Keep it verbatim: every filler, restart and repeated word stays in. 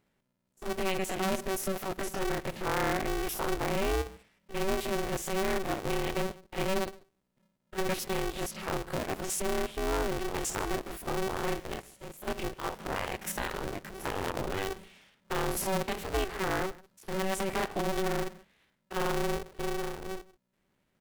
something I guess I've always been so focused on my guitar and songwriting, language and the singer, but when I didn't, I didn't understand just how good of a singer she was until I saw her perform live. It's, it's like an operatic sound that comes out of that woman. Um, so definitely her. And then as I got older, um, and, um,